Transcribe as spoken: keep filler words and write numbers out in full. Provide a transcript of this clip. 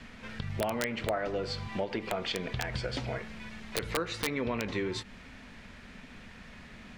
Long-range wireless multifunction access point. The first thing you want to do is